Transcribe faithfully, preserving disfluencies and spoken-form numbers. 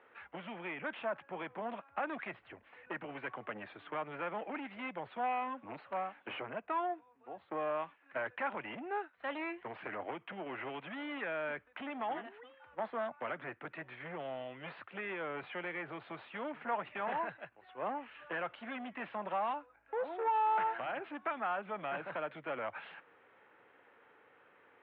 Vous ouvrez le chat pour répondre à nos questions. Et pour vous accompagner ce soir, nous avons Olivier, bonsoir. Bonsoir. Jonathan. Bonsoir. Euh, Caroline. Salut. Donc c'est le retour aujourd'hui. Euh, Clément. Oui. Bonsoir. Voilà, que vous avez peut-être vu en musclé euh, sur les réseaux sociaux. Florian. Bonsoir. Et alors, qui veut imiter Sandra? Bonsoir. Ouais, c'est pas mal, pas mal. Elle sera là tout à l'heure.